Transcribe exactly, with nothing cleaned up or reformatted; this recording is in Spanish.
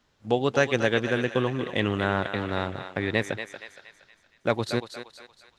Bogotá, que es la capital de Colombia, en una, en una avioneta. La cuestión